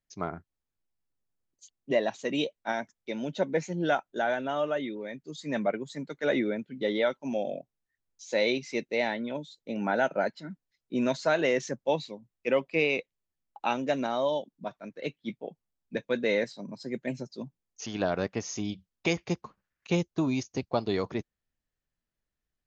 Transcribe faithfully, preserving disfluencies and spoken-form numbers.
Ma. de la Serie A, que muchas veces la, la ha ganado la Juventus. Sin embargo, siento que la Juventus ya lleva como seis siete años en mala racha y no sale de ese pozo. Creo que han ganado bastante equipo después de eso. No sé qué piensas tú. Sí, la verdad que sí. ¿Qué, qué, qué tuviste cuando yo